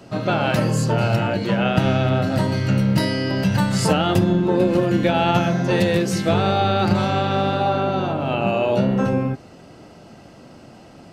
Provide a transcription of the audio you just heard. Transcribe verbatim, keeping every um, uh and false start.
Baik saja, sampun gratis.